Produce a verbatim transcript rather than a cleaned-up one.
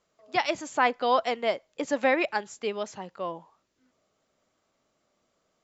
Yeah, it's a cycle and that it's a very unstable cycle.